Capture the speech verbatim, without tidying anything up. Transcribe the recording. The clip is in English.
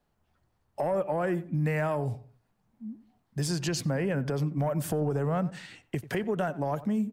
I, I now, this is just me and it doesn't mightn't fall with everyone. If people don't like me,